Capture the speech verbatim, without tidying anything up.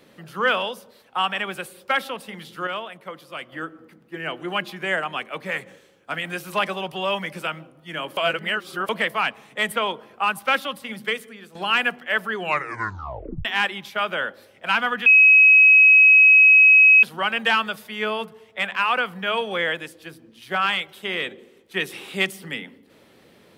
drills, um, and it was a special teams drill, and coach is like, you're, you know, we want you there. And I'm like, okay. I mean, this is like a little below me because I'm, you know, okay, fine. And so on special teams, basically you just line up everyone at each other. And I remember just just running down the field, and out of nowhere, this just giant kid just hits me.